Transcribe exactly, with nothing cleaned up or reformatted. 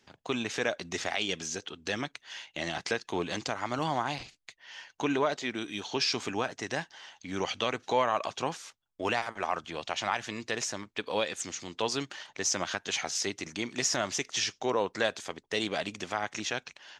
كل فرق الدفاعيه بالذات قدامك، يعني اتلتيكو والانتر عملوها معاك. كل وقت يرو- يخشوا في الوقت ده، يروح ضارب كور على الاطراف ولاعب العرضيات، عشان عارف ان انت لسه ما بتبقى واقف مش منتظم، لسه ما خدتش حساسيه الجيم، لسه ما مسكتش الكوره وطلعت، فبالتالي بقى ليك دفاعك ليه شكل.